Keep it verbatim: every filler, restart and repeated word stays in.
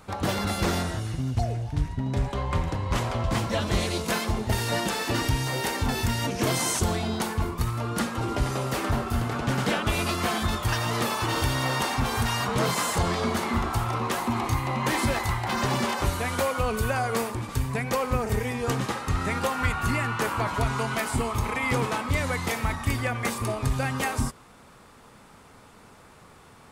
De América, yo soy de América, yo soy. Dice, tengo los lagos, tengo los ríos, tengo mis dientes pa' cuando me sonrío, la nieve que maquilla mis montañas.